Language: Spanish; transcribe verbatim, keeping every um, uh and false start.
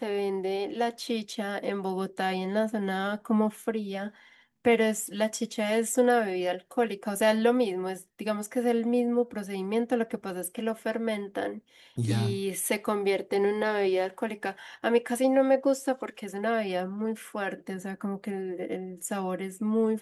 Se vende la chicha en Bogotá y en la zona como fría, pero es, la chicha es una bebida alcohólica, o sea, es lo mismo, es, digamos que es el mismo procedimiento, lo que pasa es que lo fermentan Ya. y se convierte en una bebida alcohólica. A mí casi no me gusta porque es una bebida muy fuerte, o sea, como que el, el sabor es muy